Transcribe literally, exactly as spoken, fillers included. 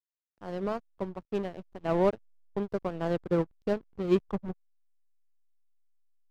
Además, compagina esta labor junto con la de producción de discos musicales.